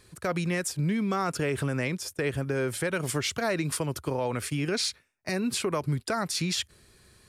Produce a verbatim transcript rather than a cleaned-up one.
Het kabinet nu maatregelen neemt tegen de verdere verspreiding van het coronavirus en zodat mutaties